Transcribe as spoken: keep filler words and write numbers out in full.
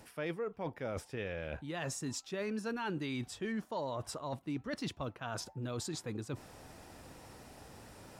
favourite podcast here. Yes, it's James and Andy, two-fourths of the British podcast No Such Thing as a...